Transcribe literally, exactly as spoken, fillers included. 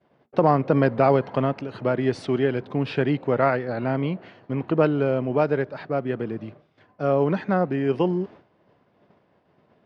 طبعا تمت دعوة قناة الإخبارية السورية لتكون شريك وراعي إعلامي من قبل مبادرة أحباب يا بلدي، ونحن بظل